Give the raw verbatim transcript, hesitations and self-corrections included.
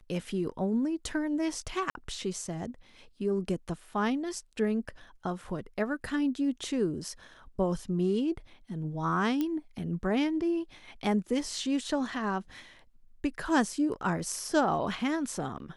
"If you only turn this tap," she said, "you'll get the finest drink of whatever kind you choose, both mead and wine and brandy, and this you shall have because you are so handsome."